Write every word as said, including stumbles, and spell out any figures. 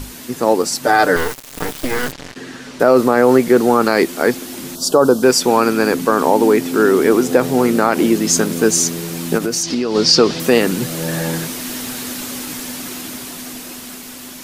with all the spatter right here. That was my only good one. I, I started this one and then it burnt all the way through. It was definitely not easy since this, you know, the steel is so thin.